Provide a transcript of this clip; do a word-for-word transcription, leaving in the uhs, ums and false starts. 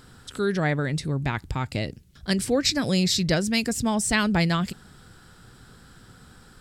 screwdriver into her back pocket. Unfortunately, she does make a small sound by knocking